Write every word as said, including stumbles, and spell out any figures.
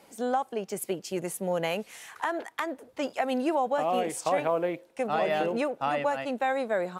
It's lovely to speak to you this morning. Um, and, the, I mean, you are working... Hi, extreme... hi Holly. Good morning. Hi, you're, you're Hi, working mate. very, very hard.